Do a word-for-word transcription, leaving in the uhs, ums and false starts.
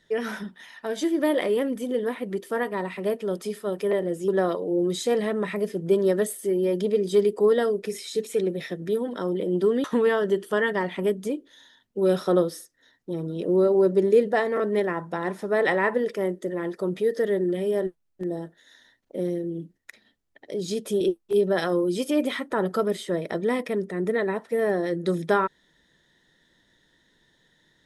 أو شوفي بقى الأيام دي اللي الواحد بيتفرج على حاجات لطيفة كده لذيذة ومش شايل هم حاجة في الدنيا، بس يجيب الجيلي كولا وكيس الشيبسي اللي بيخبيهم أو الإندومي ويقعد يتفرج على الحاجات دي وخلاص. يعني و- وبالليل بقى نقعد نلعب بقى، عارفة بقى الألعاب اللي كانت على الكمبيوتر اللي هي ال- آم، جي تي ايه بقى، وجي تي ايه دي حتى على كبر شوية. قبلها كانت عندنا ألعاب كده الضفدع.